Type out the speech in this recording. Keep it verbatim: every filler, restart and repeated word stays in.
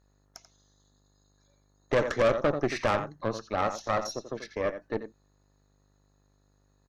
Der Körper bestand aus glasfaserverstärktem